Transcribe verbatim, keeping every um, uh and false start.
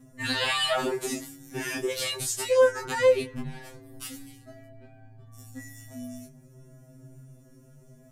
They keep stealing the bait.